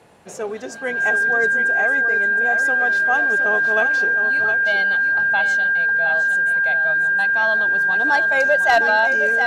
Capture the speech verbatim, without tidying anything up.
So we just bring S words into everything, and we have so much fun with the whole collection. You've been a fashion it girl since the get-go. Your Met Gala look was one of my favorites ever.